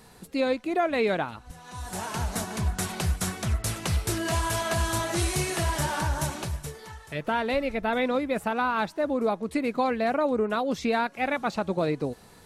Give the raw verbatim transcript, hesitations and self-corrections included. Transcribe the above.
Guztioi Kirol Lehiora. Eta lehenik eta behin ohi bezala asteburuak utziriko lerroburu nagusiak errepasatuko ditu.